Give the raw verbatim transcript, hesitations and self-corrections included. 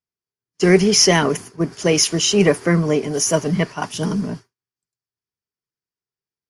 "Dirty South" would place Rasheeda firmly in the Southern hip hop genre.